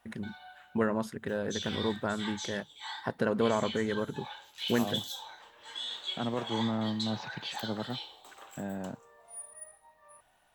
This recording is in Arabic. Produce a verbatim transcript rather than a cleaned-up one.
لكن برّه مصر كده إذا كان أوروبا، أمريكا، حتى لو دول عربية برضه، وأنت؟ آه. أنا برضه ما ما سافرتش حاجة برّه. آآ